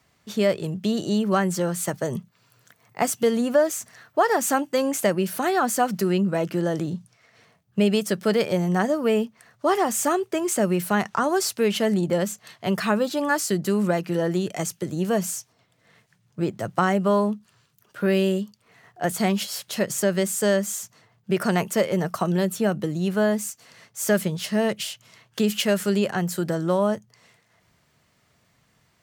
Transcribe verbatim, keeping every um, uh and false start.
here in B E one oh seven. As believers, what are some things that we find ourselves doing regularly? Maybe to put it in another way, what are some things that we find our spiritual leaders encouraging us to do regularly as believers? Read the Bible, pray, attend church services, be connected in a community of believers, serve in church, give cheerfully unto the Lord.